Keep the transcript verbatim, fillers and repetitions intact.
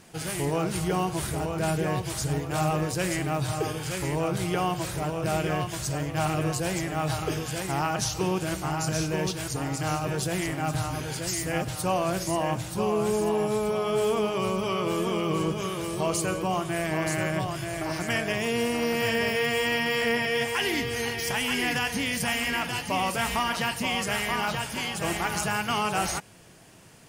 واليوم خدر زينب زينب واليوم خدر زينب زينب عرش بود منزلش زينب زينب ستای مفتوح پاسبانه محمله سیدتی زینب باب حاجتی زینب تو مگزنال است